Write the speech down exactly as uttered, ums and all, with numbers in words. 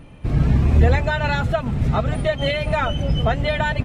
తెలంగాణ రాష్ట్రం అభివృద్ధి ధ్యేయంగా పనిచేయడానికి